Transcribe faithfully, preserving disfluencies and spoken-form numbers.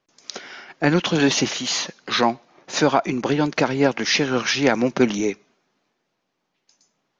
Un autre de ses fils, Jean, fera une brillante carrière de chirurgie à Montpellier.